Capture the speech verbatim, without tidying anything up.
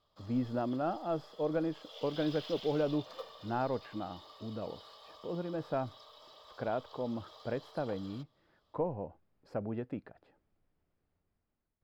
významná a z organizačného pohľadu náročná udalosť. Pozrime sa v krátkom predstavení, koho sa bude týkať.